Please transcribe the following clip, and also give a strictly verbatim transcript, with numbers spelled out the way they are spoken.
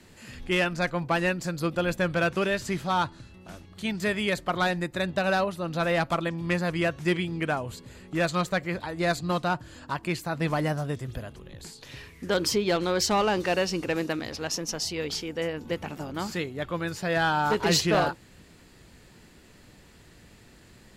que ens acompanyen sens dubte les temperatures. Si fa quinze dies parlàvem de trenta graus, doncs ara ja parlem més aviat de vint graus. Ja es nota, ja es nota aquesta davallada de temperatures. Doncs sí, i el nou sol encara s'incrementa més, la sensació així de, de tardor, no? Sí, ja comença ja a girar.